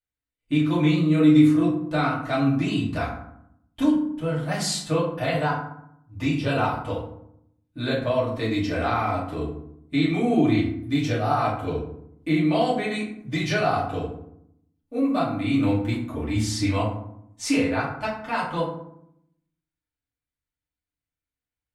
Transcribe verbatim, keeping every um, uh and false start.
i comignoli di frutta candita, tutto il resto era di gelato. Le porte di gelato, i muri di gelato, i mobili di gelato. Un bambino piccolissimo si era attaccato